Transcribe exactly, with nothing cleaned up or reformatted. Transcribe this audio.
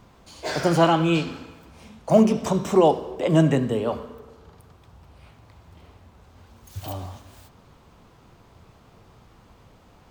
어떤 사람이 공기 펌프로 빼면 된대요. 어,